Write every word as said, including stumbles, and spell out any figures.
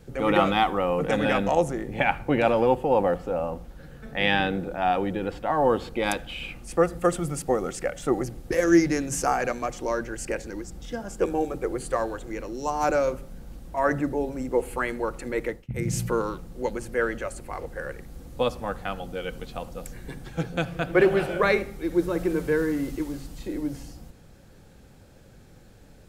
then go down got, that road. But then and we then, got ballsy. Yeah, we got a little full of ourselves. And uh, we did a Star Wars sketch. First, first was the spoiler sketch. So it was buried inside a much larger sketch. And there was just a moment that was Star Wars. We had a lot of arguable legal framework to make a case for what was very justifiable parody. Plus Mark Hamill did it, which helped us. But it was right, it was like in the very, it was, it was,